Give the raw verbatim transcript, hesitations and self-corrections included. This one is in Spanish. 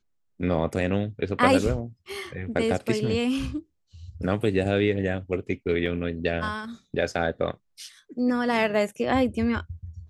No, todavía no, eso pasa Ay, luego. Eh, te falta hartísimo. spoileé. No, pues ya sabía, ya fuerte que uno ya, Ah, ya sabe todo. no, la verdad es que, ay, Dios mío.